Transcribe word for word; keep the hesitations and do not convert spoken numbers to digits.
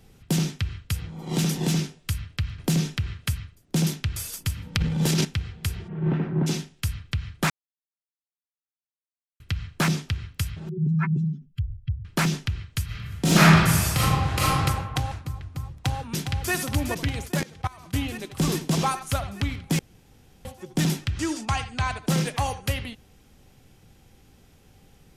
There's a rumor being spread about me and the crew, about something we did to do. You might not have heard it, or maybe